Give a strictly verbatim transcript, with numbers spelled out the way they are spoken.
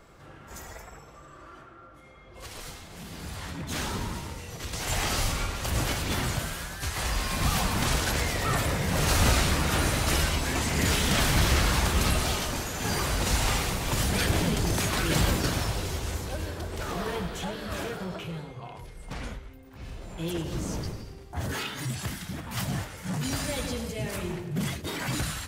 Aced. Legendary.